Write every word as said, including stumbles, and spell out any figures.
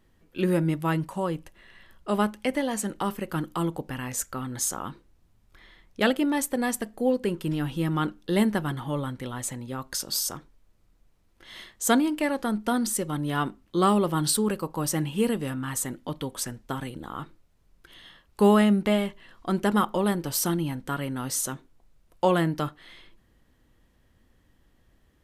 lyhyemmin vain Khoit, ovat eteläisen Afrikan alkuperäiskansaa. Jälkimmäistä näistä kuultiinkin jo hieman lentävän hollantilaisen jaksossa. Sanien kerrotaan tanssivan ja laulavan suurikokoisen hirviömäisen otuksen tarinaa. K M B on tämä olento sanien tarinoissa. Olento,